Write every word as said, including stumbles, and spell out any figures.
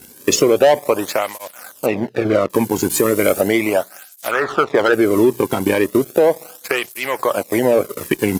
e solo dopo, diciamo, la composizione della famiglia. Adesso si avrebbe voluto cambiare tutto, cioè il primo, il primo